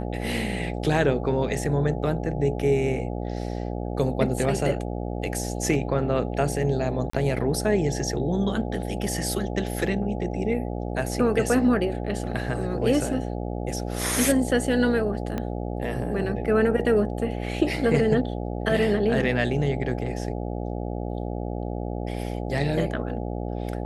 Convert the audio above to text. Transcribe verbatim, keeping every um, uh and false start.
Claro, como ese momento antes de que, como cuando te vas a, Excited. ex- sí, cuando estás en la montaña rusa y ese segundo antes de que se suelte el freno y te tire, así, Como que puedes ese, morir, eso. ajá, Como o esa, esa, eso. esa sensación no me gusta. Ajá, Bueno, qué adre- bueno que te guste. La adrenal, adrenalina. adrenalina yo creo que sí. Ya, Ya Gaby, está bueno.